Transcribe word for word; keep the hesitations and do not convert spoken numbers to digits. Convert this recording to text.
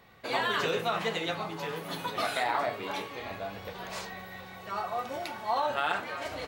Không bị chửi phải không? Giới thiệu nhau có bị chửi. Cái áo em bị cái này lên chụp. Trời ơi, muốn hả?